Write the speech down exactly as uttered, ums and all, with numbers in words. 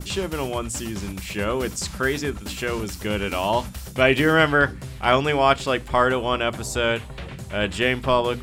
Should have been a one-season show. It's crazy that the show was good at all. But I do remember I only watched like part of one episode. Uh, Jane Public